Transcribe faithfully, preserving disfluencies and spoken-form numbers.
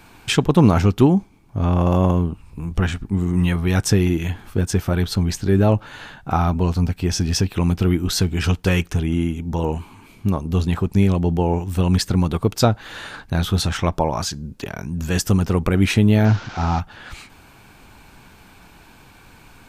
Išiel potom na žltú, uh, viacej, viacej farieb som vystriedal a bolo tam taký asi desaťkilometrový úsek žltej, ktorý bol no, dosť nechutný, lebo bol veľmi strmo do kopca. Tam som sa šlapalo asi dvesto metrov prevýšenia a